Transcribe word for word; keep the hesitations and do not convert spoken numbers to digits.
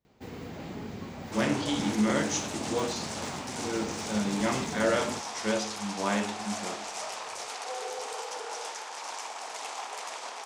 When he emerged, it was with a young Arab dressed in white and black.